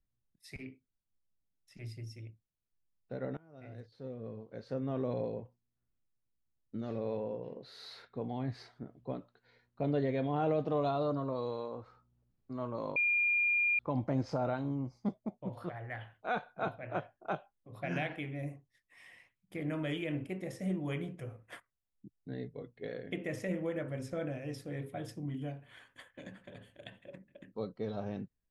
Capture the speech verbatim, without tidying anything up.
Sí, sí, sí, sí. Pero nada, Eh, eso, eso no lo, no los, ¿cómo es? Cuando, cuando lleguemos al otro lado, no lo, no lo compensarán. ojalá, ojalá, ojalá que, me, que no me digan, ¿qué te haces el buenito? Sí, ¿Qué porque, te haces el buena persona? Eso es falsa humildad. porque la gente